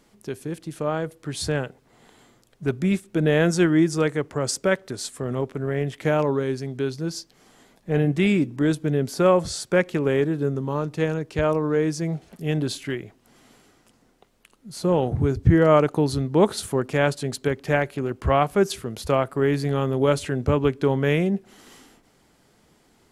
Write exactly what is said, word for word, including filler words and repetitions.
to fifty-five percent. The Beef Bonanza reads like a prospectus for an open-range cattle raising business. And indeed, Brisbane himself speculated in the Montana cattle raising industry. So, with periodicals and books forecasting spectacular profits from stock raising on the Western public domain,